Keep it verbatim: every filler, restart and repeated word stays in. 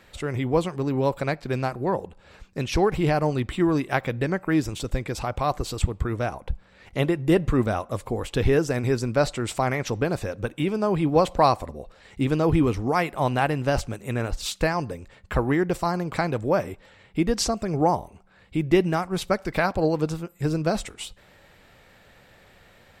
and he wasn't really well connected in that world. In short, he had only purely academic reasons to think his hypothesis would prove out. And it did prove out, of course, to his and his investors' financial benefit. But even though he was profitable, even though he was right on that investment in an astounding, career-defining kind of way, he did something wrong. He did not respect the capital of his investors.